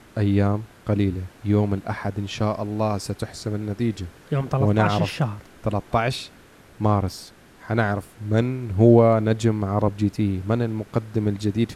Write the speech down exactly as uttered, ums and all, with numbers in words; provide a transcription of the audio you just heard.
أيام قليلة، يوم الأحد إن شاء الله ستحسم النتيجة. يوم ثلاثة عشر الشهر ثلاثة عشر مارس حنعرف من هو نجم عرب جي تي، من المقدم الجديد